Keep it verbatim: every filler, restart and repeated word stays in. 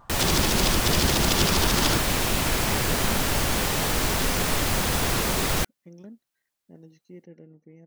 England, an educated and